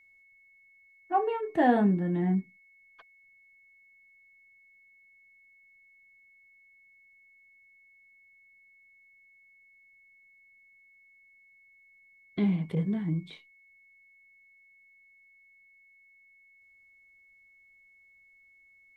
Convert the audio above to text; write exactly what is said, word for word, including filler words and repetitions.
aumentando, né? É verdade.